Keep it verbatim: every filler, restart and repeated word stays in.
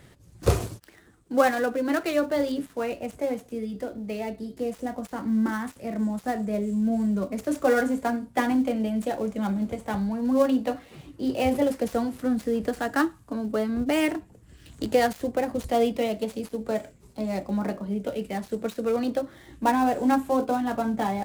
Bueno, lo primero que yo pedí fue este vestidito de aquí, que es la cosa más hermosa del mundo. Estos colores están tan en tendencia últimamente, está muy muy bonito. Y es de los que son frunciditos acá, como pueden ver. Y queda súper ajustadito y aquí así súper eh, como recogidito y queda súper súper bonito. Van a ver una foto en la pantalla